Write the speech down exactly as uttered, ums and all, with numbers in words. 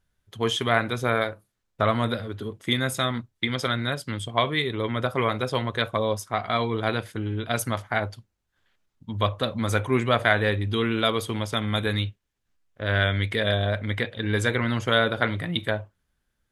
تخش بقى هندسة. طالما ده بتقول في ناس، في مثلا ناس من صحابي اللي هم دخلوا هندسة هم كده خلاص حققوا الهدف الأسمى في حياتهم. بط... ما ذاكروش بقى في إعدادي، دول لبسوا مثلا مدني. آه ميكا... ميكا... اللي ذاكر منهم شوية دخل ميكانيكا.